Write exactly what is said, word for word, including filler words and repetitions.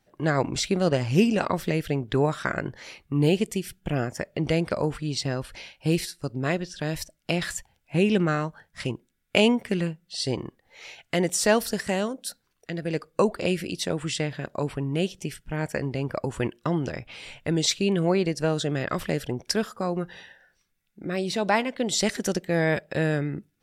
nou, misschien wel de hele aflevering doorgaan. Negatief praten en denken over jezelf heeft wat mij betreft echt helemaal geen enkele zin. En hetzelfde geldt, en daar wil ik ook even iets over zeggen, over negatief praten en denken over een ander. En misschien hoor je dit wel eens in mijn aflevering terugkomen, maar je zou bijna kunnen zeggen dat ik er um,